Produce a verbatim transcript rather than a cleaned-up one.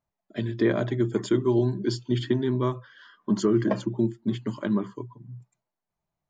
Eine derartige Verzögerung ist nicht hinnehmbar und sollte in Zukunft nicht noch einmal vorkommen.